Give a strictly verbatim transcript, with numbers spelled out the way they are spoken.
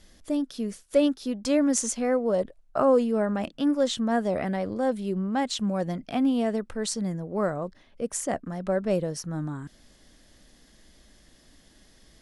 Thank you, thank you, dear Missus Harewood. Oh, you are my English mother, and I love you much more than any other person in the world, except my Barbados mamma.